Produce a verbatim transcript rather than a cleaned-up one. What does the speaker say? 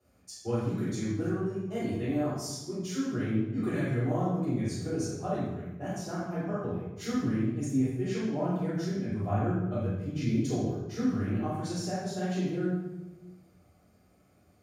Well, you could do literally anything else. With TrueGreen, you could have your lawn looking as good as a putting green. That's not hyperbole. TrueGreen is the official lawn care treatment provider of the P G A Tour. TrueGreen offers a satisfaction guarantee